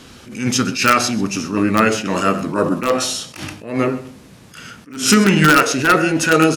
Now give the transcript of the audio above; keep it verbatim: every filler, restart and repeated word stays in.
into the chassis, which is really nice. You don't have the rubber ducks on them. But assuming you actually have the antennas